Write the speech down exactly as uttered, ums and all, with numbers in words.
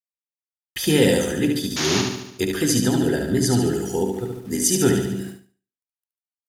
Pierre Léquillot est président de la Maison de l'Europe des Yvelines.